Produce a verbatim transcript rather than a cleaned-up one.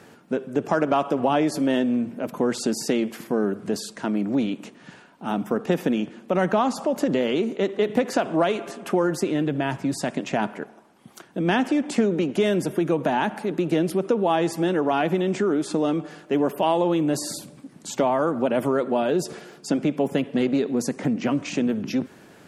The, the part about the wise men, of course, is saved for this coming week, um, for Epiphany. But our gospel today, it, it picks up right towards the end of Matthew's second chapter. And Matthew two begins, if we go back, it begins with the wise men arriving in Jerusalem. They were following this star, whatever it was. Some people think maybe it was a conjunction of Jupiter.